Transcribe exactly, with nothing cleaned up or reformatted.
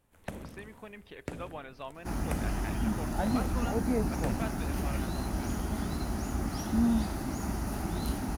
توصیه میکنیم که ابتدا با نظامیان خود از تحلیل خود صحبت کنند و سپس به اداره